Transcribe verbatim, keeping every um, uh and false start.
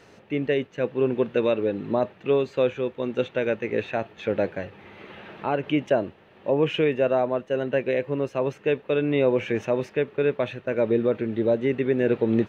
তিনটা ইচ্ছা পূরণ করতে পারবেন মাত্র ছয়শো পঞ্চাশ টাকা থেকে সাতশো টাকায়। আর কি চান? অবশ্যই যারা আমার চ্যানেলটাকে এখনও সাবস্ক্রাইব করেননি অবশ্যই সাবস্ক্রাইব করে পাশে থাকা বেল বাটনটি বাজিয়ে দিবেন এরকম